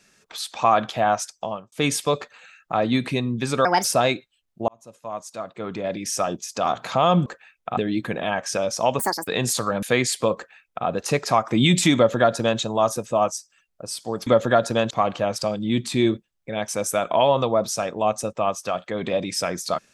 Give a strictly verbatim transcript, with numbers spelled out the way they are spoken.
Podcast on Facebook. Uh, you can visit our website, lots of thoughts dot godaddy sites dot com. Uh, there you can access all the, the Instagram, Facebook, uh, the TikTok, the YouTube. I forgot to mention Lots of Thoughts uh, Sports. I forgot to mention podcast on YouTube. You can access that all on the website, lots of thoughts dot godaddy sites dot com.